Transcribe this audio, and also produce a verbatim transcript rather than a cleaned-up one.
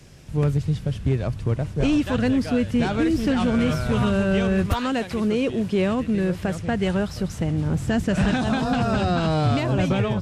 Et il faudrait nous souhaiter une seule journée sur, euh, pendant la tournée où Georg ne fasse pas d'erreur sur scène. Ça, ça serait vraiment... Ah, merveilleux.